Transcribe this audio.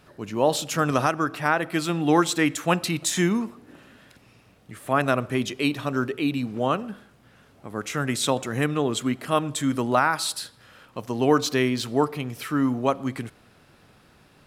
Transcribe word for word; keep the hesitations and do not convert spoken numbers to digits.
Would you also turn to the Heidelberg Catechism, Lord's Day twenty-two. You find that on page eight hundred eighty-one of our Trinity Psalter hymnal as we come to the last of the Lord's days, working through what we can